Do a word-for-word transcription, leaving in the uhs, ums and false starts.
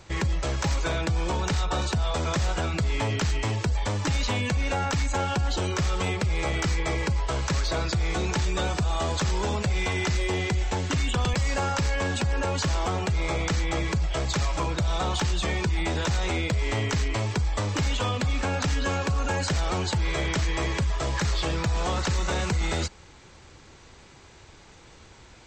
我在路那方小河等你，你心里到底藏了什么秘密？我想轻轻地抱住你，你说遇到的人全都像你，找不到失去你的意义。你说你可试着不再想起，可是我就在你